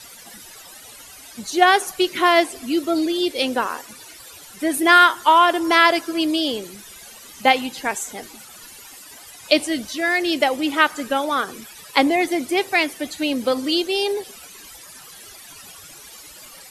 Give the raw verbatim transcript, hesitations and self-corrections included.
Just because you believe in God does not automatically mean that you trust him. It's a journey that we have to go on. And there's a difference between believing